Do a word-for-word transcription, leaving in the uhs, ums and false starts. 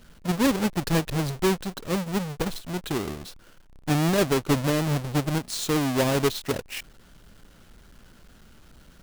The great architect has built it of the best materials, and never could man have given it so wide a stretch.